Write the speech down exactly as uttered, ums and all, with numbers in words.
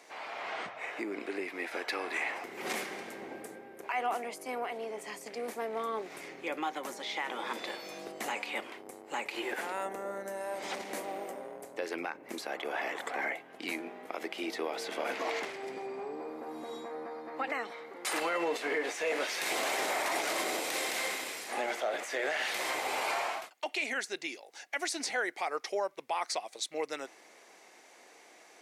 You wouldn't believe me if I told you. I don't understand what any of this has to do with my mom. Your mother was a shadow hunter, like him, like you. There's a map inside your head, Clary. You are the key to our survival. What now? The werewolves are here to save us. Never thought I'd say that. Okay, here's the deal. Ever since Harry Potter tore up the box office more than a